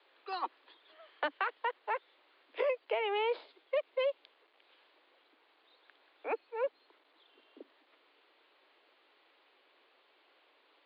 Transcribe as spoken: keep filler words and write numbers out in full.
Kom. Ken je mis?